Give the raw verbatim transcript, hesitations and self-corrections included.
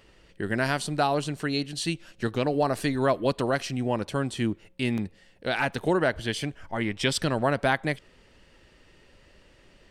You're going to have some dollars in free agency. You're going to want to figure out what direction you want to turn to in at the quarterback position. Are you just going to run it back next